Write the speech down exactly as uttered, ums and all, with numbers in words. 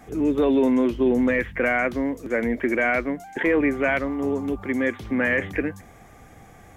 Os alunos do mestrado, já integrado, realizaram no, no primeiro semestre